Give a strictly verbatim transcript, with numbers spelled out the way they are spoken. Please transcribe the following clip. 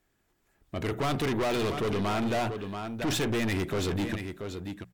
Ma per quanto riguarda la tua domanda, tu sai bene che cosa dicono